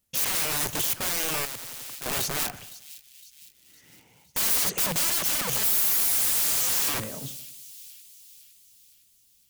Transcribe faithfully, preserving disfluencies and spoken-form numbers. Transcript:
off the screen was left.